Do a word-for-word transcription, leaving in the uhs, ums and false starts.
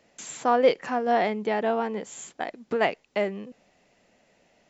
solid colour and the other one is like black and